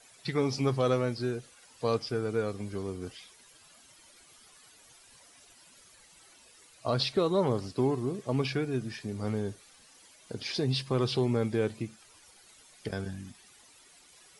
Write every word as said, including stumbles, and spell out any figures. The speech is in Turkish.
İlişki konusunda para bence bazı şeylere yardımcı olabilir. Aşkı alamaz doğru ama şöyle düşüneyim hani ya düşünsene hiç parası olmayan bir erkek yani